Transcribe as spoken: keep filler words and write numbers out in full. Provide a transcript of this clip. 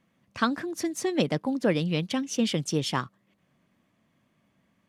塘坑村村委的工作人员张先生介绍，